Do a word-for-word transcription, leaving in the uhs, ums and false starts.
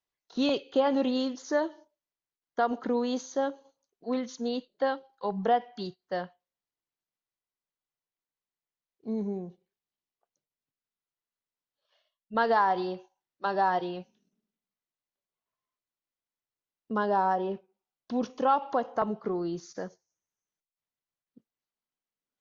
Chi- Keanu Reeves, Tom Cruise, Will Smith o Brad Pitt? Mhm. Magari, magari, magari. Purtroppo è Tom Cruise.